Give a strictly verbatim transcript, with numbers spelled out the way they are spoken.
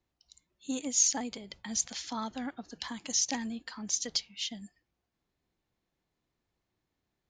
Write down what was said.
He is cited as the father of the Pakistani Constitution.